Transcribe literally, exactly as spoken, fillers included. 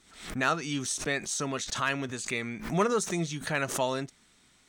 now that you've spent so much time with this game, one of those things you kind of fall into